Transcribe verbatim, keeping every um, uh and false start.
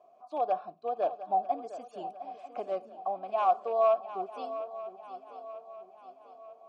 做的很多的蒙恩的事情，可能我们要多读经。